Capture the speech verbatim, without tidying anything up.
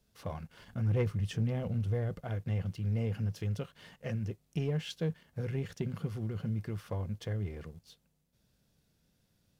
van. Een revolutionair ontwerp uit negentien negenentwintig en de eerste richtinggevoelige microfoon ter wereld.